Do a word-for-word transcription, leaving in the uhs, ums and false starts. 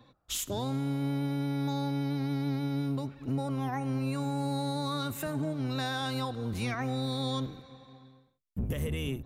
صم بكم عمي فهم لا يرجعون। بهر